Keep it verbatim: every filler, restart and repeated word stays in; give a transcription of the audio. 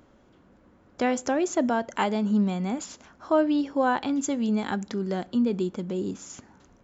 There are stories about Adan Jimenez, Ho Rih Hwa and Zarinah Abdullah in the database.